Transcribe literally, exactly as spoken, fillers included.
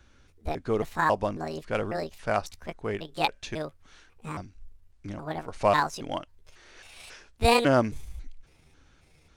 then go to file bundle. You've got a really fast, quick way to get to, um, you know, whatever files you want. Then um,